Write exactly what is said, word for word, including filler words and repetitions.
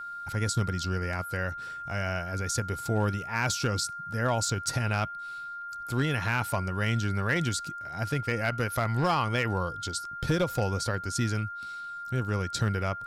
I guess nobody's really out there. Uh, as I said before, the Astros, they're also ten up, three and a half on the Rangers. And the Rangers, I think they, if I'm wrong, they were just pitiful to start the season. They really turned it up.